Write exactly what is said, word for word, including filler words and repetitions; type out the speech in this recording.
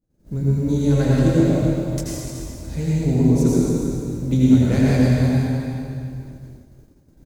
มึงมีอะไรที่แบบให้กูรู้สึกดีหน่อยได้ไหม